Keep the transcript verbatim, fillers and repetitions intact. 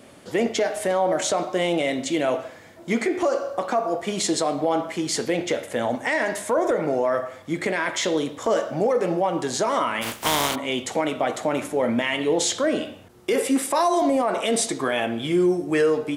inkjet film or something, and you know, you can put a couple of pieces on one piece of inkjet film, and furthermore, you can actually put more than one design on a twenty by twenty-four manual screen. If you follow me on Instagram, you will be